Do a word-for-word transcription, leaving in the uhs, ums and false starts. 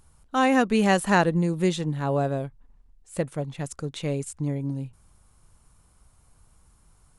"I hope he has had a new vision, however," said Francesco Cei sneeringly.